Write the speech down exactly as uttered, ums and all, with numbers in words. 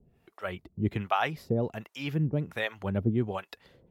right, you can buy, sell, and even drink them whenever you want.